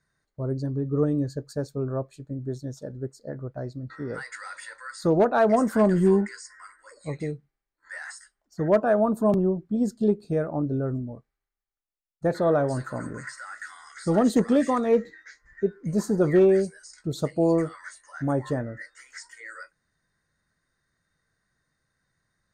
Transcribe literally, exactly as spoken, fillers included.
For example, growing a successful dropshipping business at Wix advertisement here. So what I want from you, okay. So what I want from you, please click here on the learn more. That's all I want from you. So once you click on it, it this is the way to support my channel.